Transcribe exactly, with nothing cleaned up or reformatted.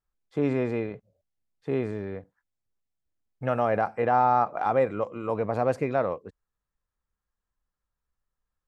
Sí, sí, sí. Sí, sí, sí. No, no, era, era. A ver, lo, lo que pasaba es que, claro,